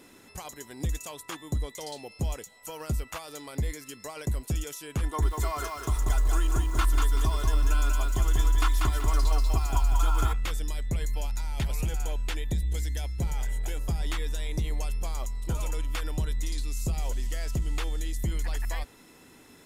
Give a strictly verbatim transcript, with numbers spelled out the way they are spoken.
Property. If a nigga talk stupid, we gon' throw him a party. Four rounds surprising, my niggas get brawly. Come to your shit, then go retarded. Got three new some niggas all them nines. If I give her this bitch, she might run a whole five. Jump in that pussy, might play for an hour. If I slip up in it, this pussy got power. Been five years, I ain't even watch power. Smoking no venom on the diesel sour. These guys keep me moving, these fuels like fuck.